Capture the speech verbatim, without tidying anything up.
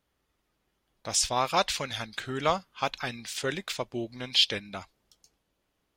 Das Fahrrad von Herrn Köhler hat einen völlig verbogenen Ständer.